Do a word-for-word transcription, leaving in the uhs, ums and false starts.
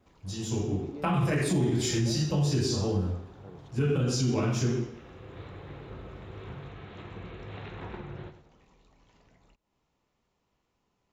曾经说过，当你在做一个全新东西的时候呢，人们是完全